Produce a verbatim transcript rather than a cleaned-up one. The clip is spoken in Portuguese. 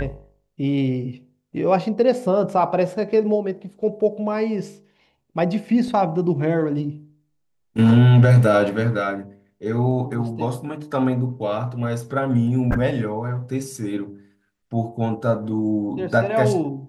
E eu acho interessante, sabe? Parece que é aquele momento que ficou um pouco mais, mais difícil a vida do Harry ali. Hum, verdade, verdade. Eu, eu Gostei. gosto muito também do quarto, mas para mim o melhor é o terceiro, por conta O do, da terceiro é questão. o